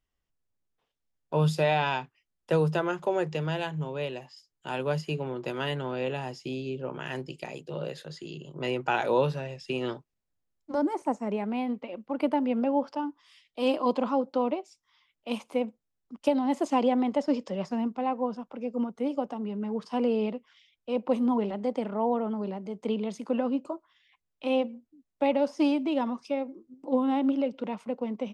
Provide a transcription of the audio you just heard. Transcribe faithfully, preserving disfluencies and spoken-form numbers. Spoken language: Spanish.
O sea, ¿te gusta más como el tema de las novelas? Algo así como el tema de novelas así románticas y todo eso, así, medio empalagosas y así, ¿no? No necesariamente, porque también me gustan eh, otros autores, este, que no necesariamente sus historias son empalagosas, porque como te digo, también me gusta leer eh, pues novelas de terror o novelas de thriller psicológico, eh, pero sí, digamos que una de mis lecturas frecuentes